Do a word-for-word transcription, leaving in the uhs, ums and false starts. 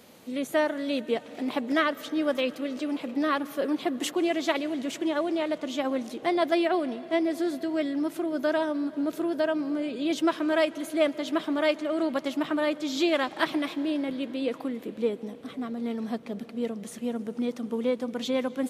اللي صار ليبيا نحب نعرف شنو وضعيه ولدي، ونحب نعرف ونحب شكون يرجع لي ولدي وشكون يعاوني على ترجع ولدي. انا ضيعوني، انا زوز دول المفروض راهم المفروض راهم يجمعهم رايه الاسلام، تجمعهم رايه العروبه، تجمعهم رايه الجيره. احنا حمينا الليبيه الكل في بلادنا، احنا عملنا لهم هكا بكبيرهم بصغيرهم ببناتهم بولادهم برجالهم.